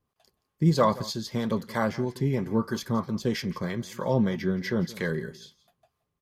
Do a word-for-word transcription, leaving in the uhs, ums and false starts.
These offices handled casualty and workers' compensation claims for all major insurance carriers.